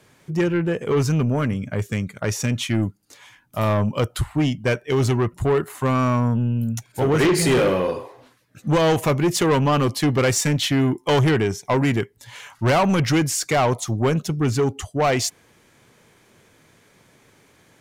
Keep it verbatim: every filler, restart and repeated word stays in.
the other day. It was in the morning, I think. I sent you um, a tweet that it was a report from what Fabrizio. Was it? Well, Fabrizio Romano too, but I sent you. Oh, here it is. I'll read it. Real Madrid scouts went to Brazil twice